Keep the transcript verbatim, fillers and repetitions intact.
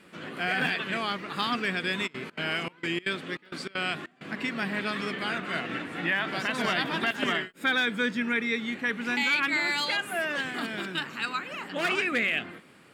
Uh, no, I've hardly had any uh, over the years because uh, I keep my head under the parapet. Yeah, that's best way. Best way. Fellow Virgin Radio U K presenter. Hey, girls. How are you? Why are you here?